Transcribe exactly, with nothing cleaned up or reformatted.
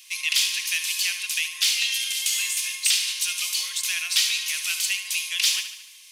And music that be captivating me, who listens to the words that I speak as I take me a drink.